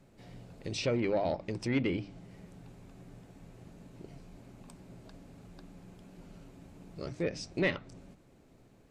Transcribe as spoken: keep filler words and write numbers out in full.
and show you all in three D. Like this. Now,